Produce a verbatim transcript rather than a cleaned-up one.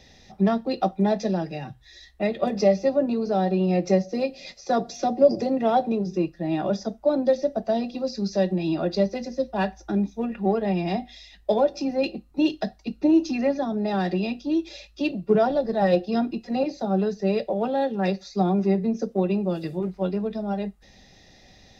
ना कोई अपना चला गया, राइट। और जैसे वो न्यूज आ रही है, जैसे सब सब लोग दिन रात न्यूज देख रहे हैं और सबको अंदर से पता है कि वो सुसाइड नहीं है, और जैसे जैसे फैक्ट्स अनफोल्ड हो रहे हैं और चीजें इतनी इतनी चीजें सामने आ रही हैं कि कि बुरा लग रहा है कि हम इतने सालों से all our life long we have been supporting Bollywood Bollywood हमारे